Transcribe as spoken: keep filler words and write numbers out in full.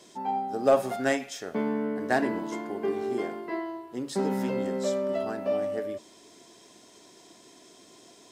The love of nature and animals brought me here, into the vineyards behind my heavy